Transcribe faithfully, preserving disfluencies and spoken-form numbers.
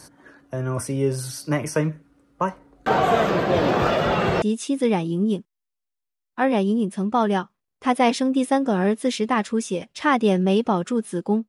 and I'll see you next time. Bye. 及妻子冉莹莹，而冉莹莹曾爆料，她在生第三个儿子时大出血，差点没保住子宫。